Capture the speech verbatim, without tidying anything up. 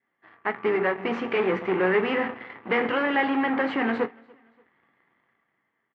actividad física y estilo de vida. Dentro de la alimentación nosotros